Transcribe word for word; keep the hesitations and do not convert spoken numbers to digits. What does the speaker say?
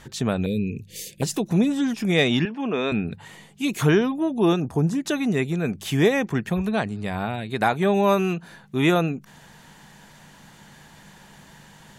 그렇지만은 아직도 국민들 중에 일부는 이게 결국은 본질적인 얘기는 기회 불평등 아니냐. 이게 나경원 의원